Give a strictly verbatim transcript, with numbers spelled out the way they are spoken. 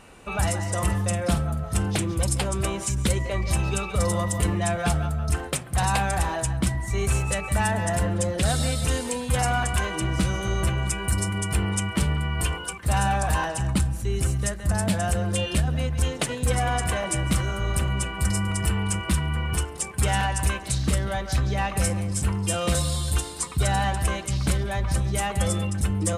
Buy some Pharaoh. She make a mistake and she go go off in the rock. Carol, sister Carol, me love you to me heart and soul. Carol, sister Carol, me love you to me heart and soul. Can't take Sharon, she again, no. Can't take Sharon, she again, no.